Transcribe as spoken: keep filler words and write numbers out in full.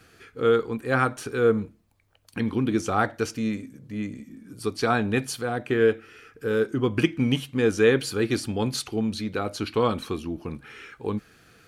Und er hat ähm, im Grunde gesagt, dass die, die sozialen Netzwerke äh, überblicken nicht mehr selbst, welches Monstrum sie da zu steuern versuchen. Und